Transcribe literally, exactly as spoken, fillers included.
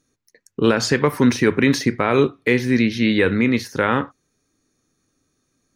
La seva funció principal és dirigir i administrar